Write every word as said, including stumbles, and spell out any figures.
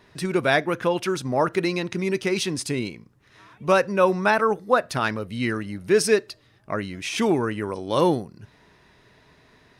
Institute of Agriculture's Marketing and Communications team. But no matter what time of year you visit, are you sure you're alone?